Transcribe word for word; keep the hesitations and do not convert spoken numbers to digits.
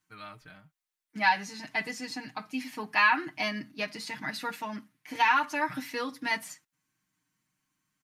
Inderdaad, ja. Ja, het is, dus een, het is dus een actieve vulkaan. En je hebt dus zeg maar een soort van krater gevuld met